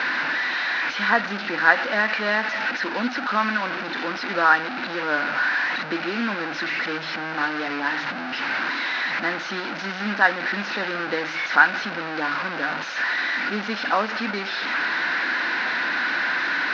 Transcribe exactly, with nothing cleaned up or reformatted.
Sie hat sich bereit erklärt, zu uns zu kommen und mit uns über eine, ihre Begegnungen zu sprechen, Maria Lasnik. Nancy, Sie sind eine Künstlerin des zwanzigsten Jahrhunderts, die sich ausgiebig